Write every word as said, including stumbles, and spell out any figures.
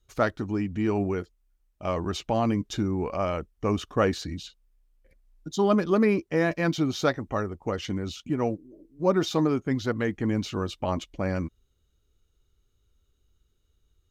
effectively deal with uh, responding to uh, those crises. So let me let me a- answer the second part of the question is, you know, what are some of the things that make an incident response plan